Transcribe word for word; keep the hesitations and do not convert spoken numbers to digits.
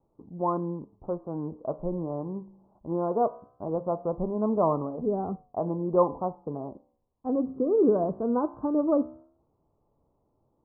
one person's opinion, and you're like, oh, I guess that's the opinion I'm going with. Yeah. And then you don't question it. And it's dangerous, and that's kind of like,